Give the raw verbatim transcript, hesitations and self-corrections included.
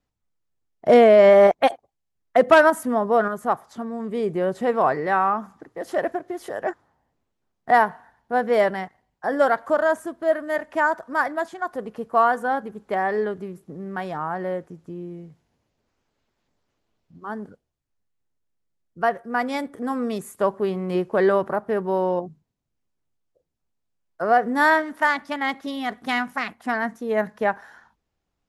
E, e- e poi Massimo, boh, non lo so, facciamo un video, c'hai voglia? Per piacere, per piacere. Eh, va bene. Allora, corro al supermercato. Ma il macinato di che cosa? Di vitello, di maiale, di... di... mandro- Va- Ma, niente, non misto, quindi quello proprio... boh. Va- Non faccio la tirchia, non faccio la tirchia.